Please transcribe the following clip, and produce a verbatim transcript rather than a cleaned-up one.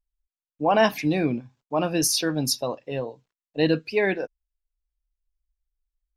One afternoon, one of his servants fell ill, and it appeared